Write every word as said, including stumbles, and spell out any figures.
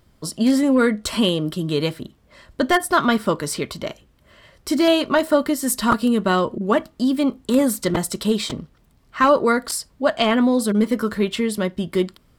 using the word tame can get iffy, but that's not my focus here today. Today, my focus is talking about what even is domestication, how it works, what animals or mythical creatures might be good